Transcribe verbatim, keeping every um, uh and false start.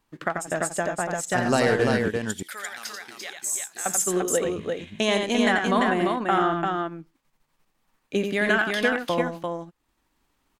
process step by step. And layered, layered energy. Correct. Correct. Yes. yes. Absolutely. Absolutely. And, and in, in that, that moment, moment um, if you're if not you're careful, not careful